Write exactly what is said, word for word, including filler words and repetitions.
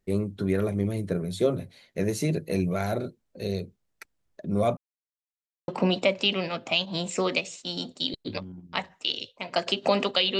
tuviera las mismas intervenciones. Es decir, el V A R eh, no ha 組み立てるの大変そうだしっていうのあって、なんか結婚とかいろいろ